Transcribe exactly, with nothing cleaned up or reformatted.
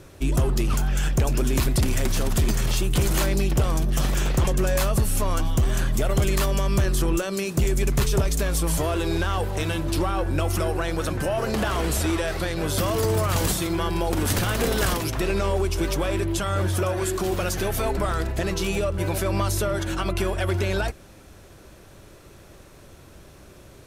E O D, don't believe in T H O T. She keep playing me dumb, I'm a player for fun. Y'all don't really know my mental, let me give you the picture like stencil. Falling out in a drought, no flow rain wasn't pouring down. See that pain was all around, see my mode was kinda lounge. Didn't know which which way to turn, flow was cool but I still felt burned. Energy up, you can feel my surge, I'ma kill everything like